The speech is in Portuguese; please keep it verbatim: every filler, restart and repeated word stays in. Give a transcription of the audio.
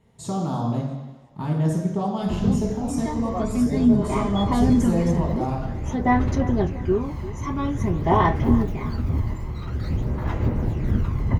funcional, né? Aí nessa virtual machine você consegue colocar o sistema funcional que você quiser rodar. 서당 초등학교 삼 항선가 앞입니다.